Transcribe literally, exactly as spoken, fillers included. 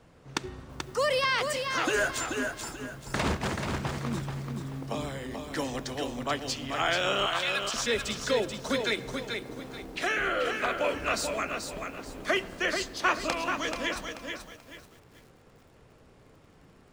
By God Almighty, I'll... Safety, go, quickly, quickly, quickly. Kill the boneless one. Paint this chapel with his...